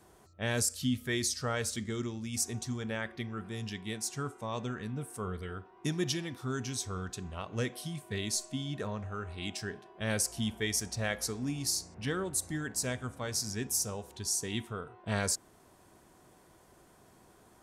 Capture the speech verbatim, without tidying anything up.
As Keyface tries to goad Elise into enacting revenge against her father in the Further, Imogen encourages her to not let Keyface feed on her hatred. As Keyface attacks Elise, Gerald's spirit sacrifices itself to save her. As